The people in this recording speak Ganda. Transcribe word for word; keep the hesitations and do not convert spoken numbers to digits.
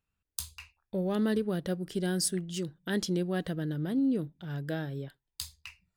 Ow'amali bw'atabukira nsujju anti ne bw'ataba na mannyo agaaya.